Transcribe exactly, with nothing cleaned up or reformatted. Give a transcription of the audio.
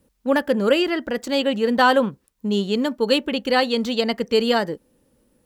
உனக்கு நுரையீரல் பிரச்சனைகள் இருந்தாலும் நீ இன்னும் புகைபிடிக்கிறாய் என்று எனக்குத் தெரியாது.